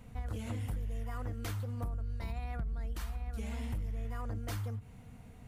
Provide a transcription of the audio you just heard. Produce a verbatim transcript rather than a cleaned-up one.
Yeah. Put it on and make him wanna marry me. Put it on and make him